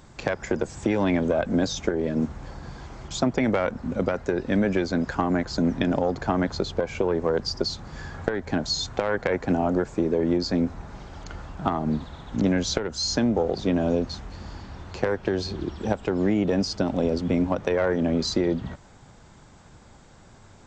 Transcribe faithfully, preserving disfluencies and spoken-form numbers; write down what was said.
capture the feeling of that mystery. And something about about the images in comics, and in old comics especially, where it's this very kind of stark iconography. They're using, um, you know, just sort of symbols. You know, it's, characters have to read instantly as being what they are. You know, you see a